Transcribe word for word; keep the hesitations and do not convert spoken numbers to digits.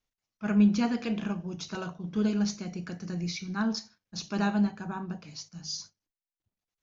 Per mitjà d'aquest rebuig de la cultura i l'estètica tradicionals esperaven acabar amb aquestes.